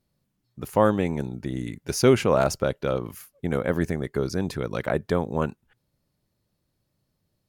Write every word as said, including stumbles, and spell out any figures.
the farming and the the social aspect of, you know, everything that goes into it. Like, I don't want